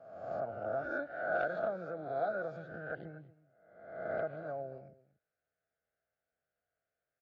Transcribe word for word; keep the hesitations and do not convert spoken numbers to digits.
Resztą zamówiony razem z takim kardynał